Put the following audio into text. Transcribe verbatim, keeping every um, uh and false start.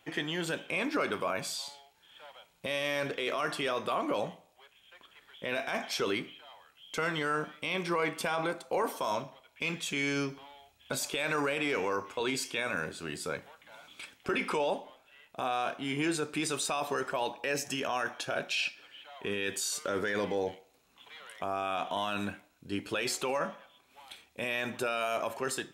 You can use an Android device and a R T L dongle and actually turn your Android tablet or phone into a scanner radio, or police scanner as we say. Pretty cool. Uh, you use a piece of software called S D R Touch. It's available uh, on the Play Store, and uh, of course it